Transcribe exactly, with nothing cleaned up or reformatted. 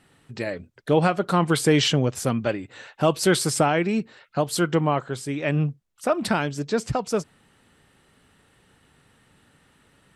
day. Go have a conversation with somebody. Helps their society, helps their democracy, and sometimes it just helps us